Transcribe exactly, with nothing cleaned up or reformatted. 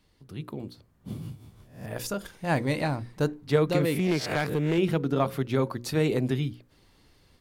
drie komt. Heftig. Ja, ik weet, ja. Dat, Joaquin Phoenix krijgt een mega bedrag voor Joker twee en drie.